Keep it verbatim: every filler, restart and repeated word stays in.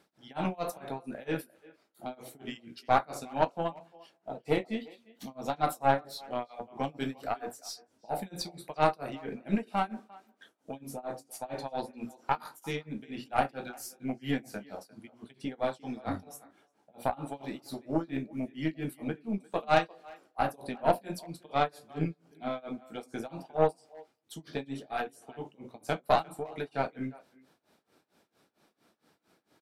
Januar zweitausendelf äh, für die Sparkasse Nordhorn äh, tätig. Äh, seinerzeit äh, begonnen bin ich als Baufinanzierungsberater hier in Emlichheim und seit zweitausendachtzehn bin ich Leiter des Immobiliencenters. Und wie du richtigerweise schon gesagt hast, äh, verantworte ich sowohl den Immobilienvermittlungsbereich als auch den Baufinanzierungsbereich, bin äh, für das Gesamthaus zuständig als Produkt- und Konzeptverantwortlicher im